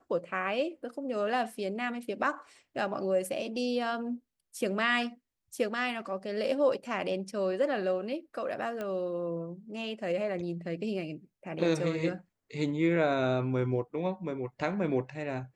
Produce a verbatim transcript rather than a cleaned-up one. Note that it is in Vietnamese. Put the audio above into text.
của Thái ấy. Tôi không nhớ là phía Nam hay phía Bắc, là mọi người sẽ đi um, Chiang Mai. Chiang Mai nó có cái lễ hội thả đèn trời rất là lớn ấy. Cậu đã bao giờ nghe thấy hay là nhìn thấy cái hình ảnh thả đèn Ừ, trời hình, chưa? hình như là mười một đúng không? mười một tháng mười một hay là